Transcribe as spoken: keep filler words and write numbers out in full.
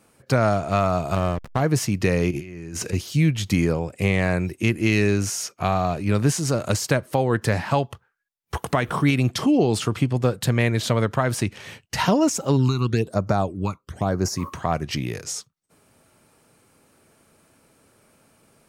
Uh, uh, uh, Privacy Day is a huge deal, and it is, uh, you know, this is a, a step forward to help by creating tools for people to, to manage some of their privacy. Tell us a little bit about what Privacy Prodigy is.